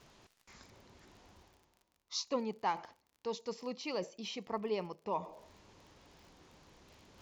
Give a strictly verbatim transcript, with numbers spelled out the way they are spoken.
что не так то что случилось ищи проблему то